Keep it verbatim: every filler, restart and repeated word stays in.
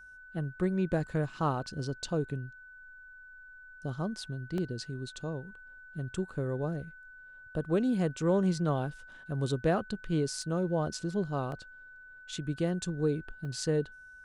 and bring me back her heart as a token." The huntsman did as he was told, and took her away. But when he had drawn his knife and was about to pierce Snow White's little heart, she began to weep and said,